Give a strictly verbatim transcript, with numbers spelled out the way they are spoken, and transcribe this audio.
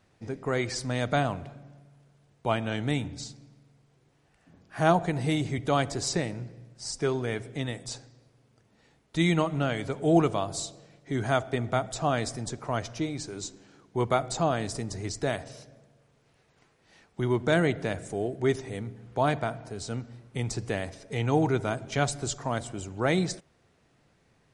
that grace may abound? By no means. How can he who died to sin still live in it? Do you not know that all of us who have been baptized into Christ Jesus were baptized into his death? We were buried, therefore, with him by baptism into death, in order that, just as Christ was raised